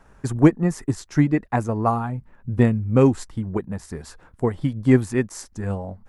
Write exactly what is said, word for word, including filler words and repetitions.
his witness is treated as a lie, then most he witnesses, for he gives it still.